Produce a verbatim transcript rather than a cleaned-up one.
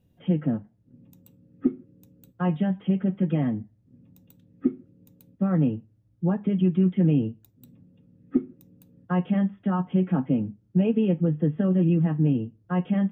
Hiccup. I just hiccuped again. Barney, what did you do to me? I can't stop hiccuping. Maybe it was the soda you have me. I can't